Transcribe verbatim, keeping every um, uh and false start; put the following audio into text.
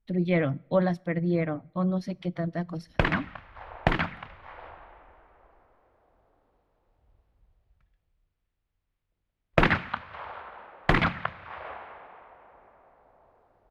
destruyeron o las perdieron o no sé qué tanta cosa, ¿no?